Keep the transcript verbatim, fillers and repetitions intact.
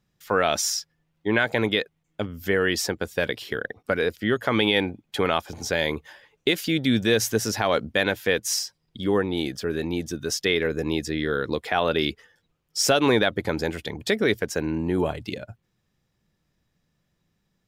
for us, you're not going to get a very sympathetic hearing. But if you're coming in to an office and saying, if you do this, this is how it benefits your needs or the needs of the state or the needs of your locality, suddenly that becomes interesting, particularly if it's a new idea.